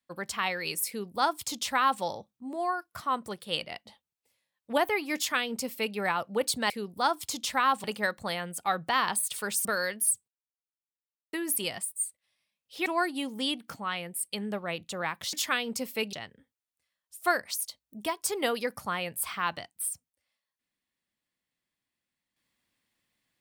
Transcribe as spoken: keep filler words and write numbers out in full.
for retirees who love to travel more complicated. Whether you're trying to figure out which Med- who love to travel Medicare plans are best for birds enthusiasts, here you lead clients in the right direction. Trying to figure in. First, get to know your client's habits.